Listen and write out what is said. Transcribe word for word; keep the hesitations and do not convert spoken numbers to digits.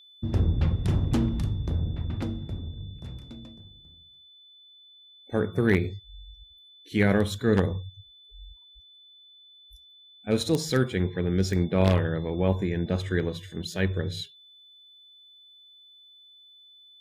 Part three. Chiaroscuro. I was still searching for the missing daughter of a wealthy industrialist from Cyprus.